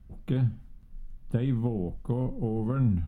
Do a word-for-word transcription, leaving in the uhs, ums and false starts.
Dave Walker Owen